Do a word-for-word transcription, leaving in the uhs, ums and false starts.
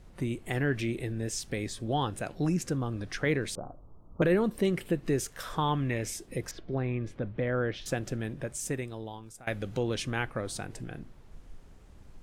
the energy in this space wants, at least among the trader side. But I don't think that this calmness explains the bearish sentiment that's sitting alongside the bullish macro sentiment.